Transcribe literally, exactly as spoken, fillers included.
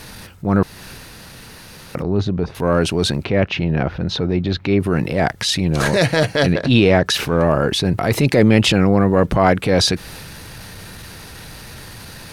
one of Elizabeth Ferrars wasn't catchy enough, and so they just gave her an X, you know, an E X Ferrars. And I think I mentioned on one of our podcasts that